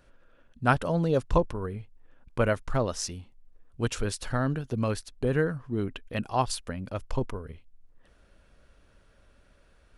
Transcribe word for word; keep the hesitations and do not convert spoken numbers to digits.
not only of popery, but of prelacy, which was termed the most bitter root and offspring of popery.